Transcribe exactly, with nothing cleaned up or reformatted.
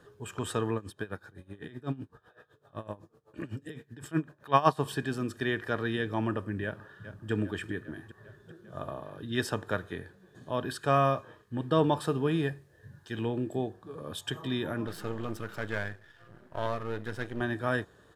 उसको सर्वेलेंस पे रख रही है, एकदम एक different class of citizens create कर रही है government of India Jammu Kashmir में, आ, ये सब करके। और इसका मुद्दा और मकसद वही है कि लोगों को स्ट्रिक्टली अंडर सर्वेलेंस रखा जाए। और जैसा कि मैंने कहा, एक